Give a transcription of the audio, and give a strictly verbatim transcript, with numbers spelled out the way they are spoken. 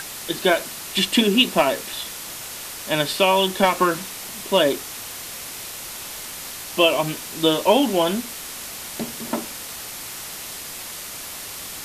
it's got just two heat pipes and a solid copper plate. But on the old one,